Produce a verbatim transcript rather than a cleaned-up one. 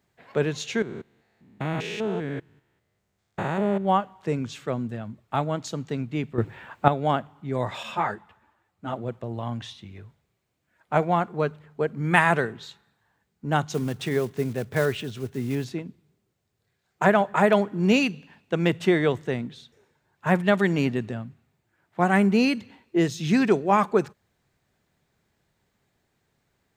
But it's true. I don't want things from them. I want something deeper. I want your heart, not what belongs to you. I want what, what matters, not some material thing that perishes with the using. I don't, I don't need the material things. I've never needed them. What I need is you to walk with